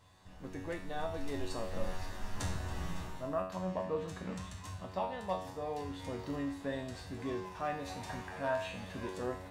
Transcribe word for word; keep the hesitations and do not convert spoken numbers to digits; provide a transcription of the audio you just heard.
with the great navigators on Earth. I'm not talking about those in canoes. I'm talking about those who are doing things to give kindness and compassion to the earth